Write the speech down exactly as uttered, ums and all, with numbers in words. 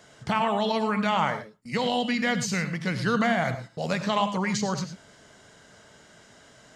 Power roll over and die. You'll all be dead soon because you're bad. While they cut off the resources.